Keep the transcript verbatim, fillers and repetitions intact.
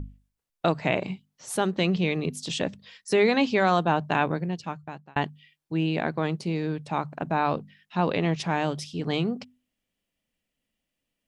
okay, something here needs to shift. So you're going to hear all about that. We're going to talk about that. We are going to talk about how inner child healing